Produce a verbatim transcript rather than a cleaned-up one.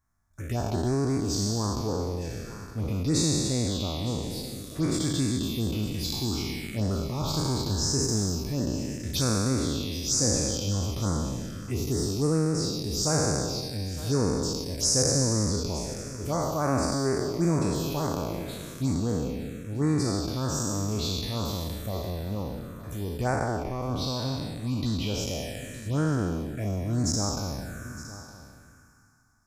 I got degrees more world. When conditions change our hands, quick strategic thinking is crucial, and with obstacles consistently impending, determination is essential in overcoming. It's this willingness, decisiveness, and endurance that sets Marines apart. With our fighting spirit, we don't just fight, we win. Marines are constantly nation confident about the unknown. If you adapt to problem solving, we do just that. Learn at marines dot com.